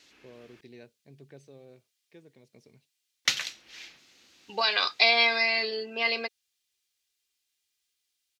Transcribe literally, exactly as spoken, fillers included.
por utilidad. En tu caso, ¿qué es lo que más consumes? Bueno, eh, el- mi alimentación